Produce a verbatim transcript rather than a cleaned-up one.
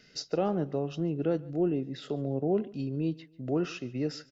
Страны должны играть более весомую роль и иметь больший вес